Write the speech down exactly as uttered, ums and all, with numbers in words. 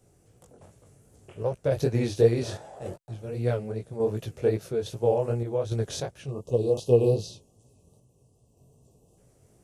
a lot better these days. He was very young when he came over to play first of all, and he was an exceptional player, still is.